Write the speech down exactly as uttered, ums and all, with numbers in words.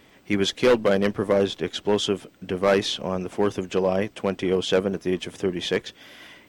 He was killed by an improvised explosive device on the fourth of July, two thousand seven, at the age of thirty-six.